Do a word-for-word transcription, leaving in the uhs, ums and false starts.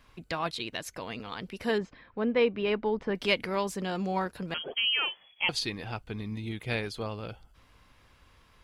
dodgy that's going on, because wouldn't they be able to get girls in a more conventional... I've seen it happen in the U K as well, though.